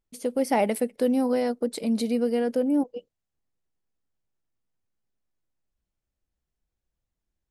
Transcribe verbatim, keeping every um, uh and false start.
इससे कोई side effect तो नहीं होगा या कुछ इंजरी वगैरह तो नहीं होगी?